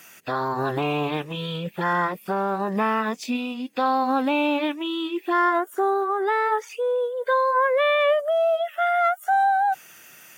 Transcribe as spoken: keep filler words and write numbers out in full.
ドレミファソラシドレミファソラシドレミファソ